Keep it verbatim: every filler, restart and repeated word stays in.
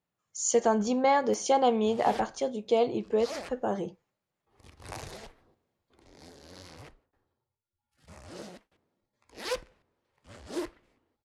C'est un dimère de cyanamide à partir duquel il peut être préparé.